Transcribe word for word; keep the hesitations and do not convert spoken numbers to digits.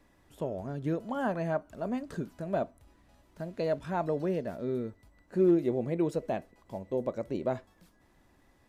สองอะเยอะมากนะครับแล้วแม่งถึกทั้งแบบทั้งกายภาพและเวทอะเออคือเดี๋ยวผมให้ดูสแตทของตัวปกติป่ะ